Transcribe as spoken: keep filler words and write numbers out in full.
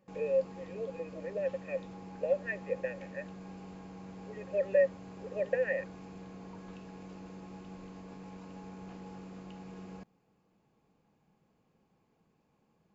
เออผู้หญิงลูกหนึ่งกูไม่รอดสักคำร้องไห้เสียงดังอ่ะฮะกูจะทนเลยกูทนได้อ่ะ